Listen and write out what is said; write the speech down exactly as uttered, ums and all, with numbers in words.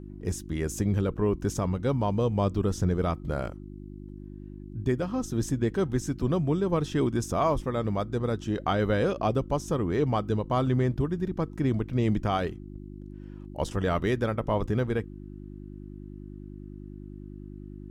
S B S Sinhala ප්‍රවෘත්ති සමඟ මම මధుර සෙනවිරත්න. දෙදහස් විසි දෙක විසිතුන මුල්්‍ය වර්ෂය උදෙසා ඔස්ට්‍රේලියානු මධ්‍යම රජයේ අයවැය අද පස්වරුවේ මධ්‍යම පාර්ලිමේන්තුවට ඉදිරිපත් කිරීමට නියමිතයි. ඔස්ට්‍රේලියාවේ දැනට පවතින විර